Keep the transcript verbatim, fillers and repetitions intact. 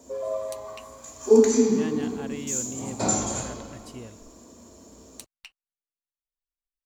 Nyanya ariyo nie wi karat achiel.